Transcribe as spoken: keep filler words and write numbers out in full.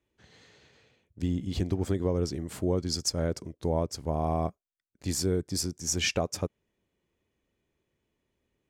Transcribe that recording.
wie ich in Dubrovnik war, war das eben vor dieser Zeit und dort war diese, diese, diese Stadt hat